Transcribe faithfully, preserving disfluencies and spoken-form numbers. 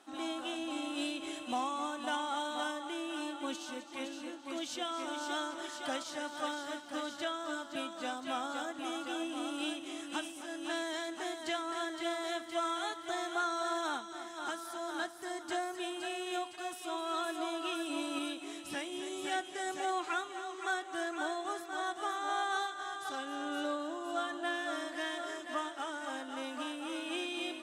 मौलाली मुश्किल कुशा कशफ तुझा बिजमाली हसनैन जाने फातिमा हसनत जमीउ क़साली सैयद मुहम्मद मुस्तफा सल्लु अलैहि व आलिहि